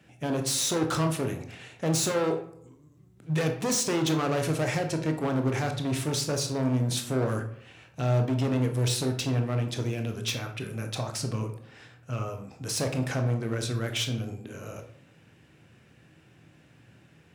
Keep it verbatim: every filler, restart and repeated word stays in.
And it's so comforting. And so at this stage in my life, if I had to pick one, it would have to be First Thessalonians four, uh, beginning at verse thirteen and running till the end of the chapter. And that talks about um, the second coming, the resurrection, and uh,